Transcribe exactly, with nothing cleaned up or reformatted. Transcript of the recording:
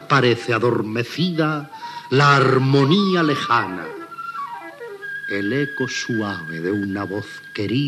parece adormecida la armonía lejana, el eco suave de una voz querida